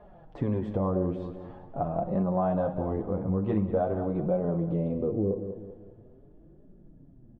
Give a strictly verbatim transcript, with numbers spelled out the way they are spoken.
two new starters uh, in the lineup, and we're, and we're getting better. We get better every game, but we're